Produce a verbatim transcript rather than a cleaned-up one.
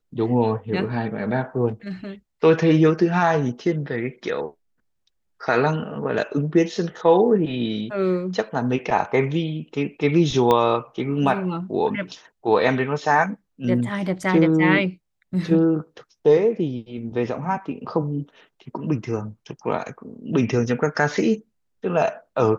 Đúng rồi, hiểu Đó. hai mẹ bác luôn. Tôi thấy Hiếu thứ hai thì thiên về cái kiểu khả năng gọi là ứng biến sân khấu thì Ừ, chắc là mấy cả cái vi cái cái visual, cái gương mặt nhưng mà của đẹp, của em đấy nó sáng. Ừ. đẹp trai, đẹp trai, chứ đẹp trai. chứ thực tế thì về giọng hát thì cũng không, thì cũng bình thường, thực lại cũng bình thường trong các ca sĩ, tức là ở